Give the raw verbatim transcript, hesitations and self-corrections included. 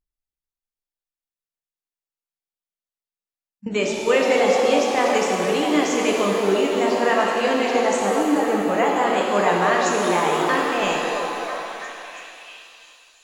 Después de las fiestas decembrinas y de concluir las grabaciones de la segunda temporada de Por Amas You Like